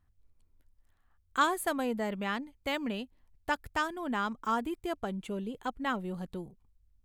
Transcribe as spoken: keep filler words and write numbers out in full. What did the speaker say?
આ સમય દરમિયાન તેમણે તખ્તાનું નામ આદિત્ય પંચોલી અપનાવ્યું હતું.